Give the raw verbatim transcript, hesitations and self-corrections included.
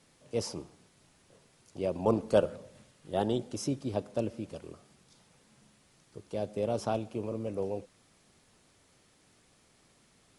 इस्म या मुनकर यानी किसी की हक तलफी करना। तो क्या तेरह साल की उम्र में लोगों